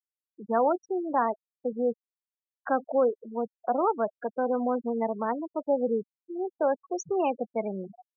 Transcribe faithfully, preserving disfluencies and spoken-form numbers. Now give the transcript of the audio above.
Я очень рад, что есть какой вот робот, который можно нормально поговорить, не то с некоторыми.